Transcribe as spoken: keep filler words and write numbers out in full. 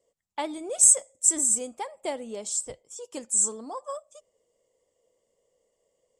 Allen-is ttezzint am teryact, tikkelt ẓelmeḍ.